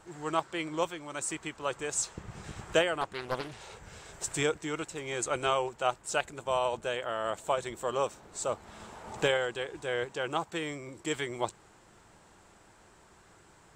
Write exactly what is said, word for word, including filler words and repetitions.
we're not being loving when I see people like this. They are not being loving. The, the other thing is, I know that second of all, they are fighting for love. So they're they're they're, they're not being giving what